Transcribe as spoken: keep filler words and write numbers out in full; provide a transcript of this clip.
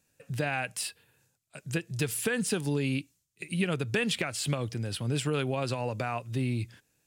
that the defensively, you know, the bench got smoked in this one. This really was all about the